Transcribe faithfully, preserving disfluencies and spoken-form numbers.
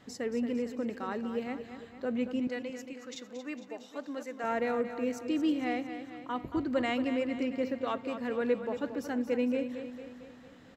Serving के लिए इसको निकाल लिया है। तो अब यकीन जाने इसकी खुशबू भी बहुत मज़ेदार है और टेस्टी भी है। आप खुद बनाएंगे मेरे तरीके से तो आपके घर वाले बहुत पसंद करेंगे।